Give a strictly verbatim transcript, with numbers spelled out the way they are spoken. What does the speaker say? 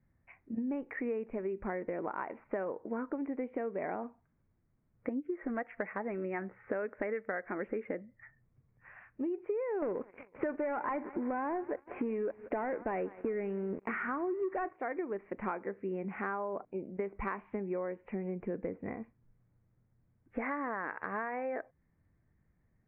make creativity part of their lives. So welcome to the show, Beryl. Thank you so much for having me. I'm so excited for our conversation. Me too. So, Beryl, I'd love to start by hearing how you got started with photography and how this passion of yours turned into a business. Yeah, I